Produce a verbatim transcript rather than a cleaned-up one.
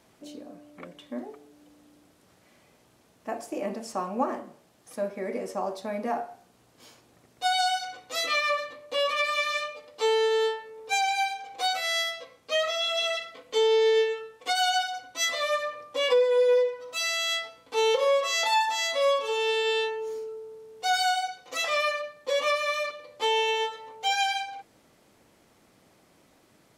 Geo, your turn. That's the end of song one. So here it is all joined up.